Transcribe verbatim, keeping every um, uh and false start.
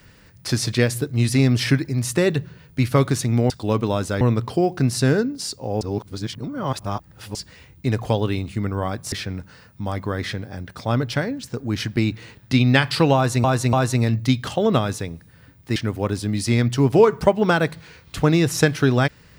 to suggest that museums should instead be focusing more on globalization, on the core concerns of inequality and human rights, migration and climate change, that we should be denaturalizing and decolonizing the of what is a museum to avoid problematic twentieth century language.